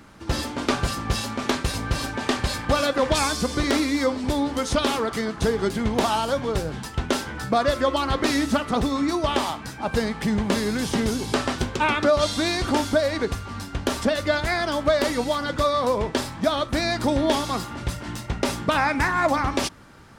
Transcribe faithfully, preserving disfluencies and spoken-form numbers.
Well, if you want to be a movie star, I can take you to Hollywood. But if you want to be just who you are, I think you really should. I'm your vehicle, baby. Take you anywhere you want to go. Your vehicle woman. By now I'm